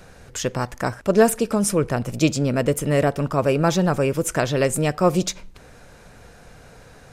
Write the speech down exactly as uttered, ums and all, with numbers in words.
przypadkach. Podlaski konsultant w dziedzinie medycyny ratunkowej Marzena Wojewódzka-Żelezniakowicz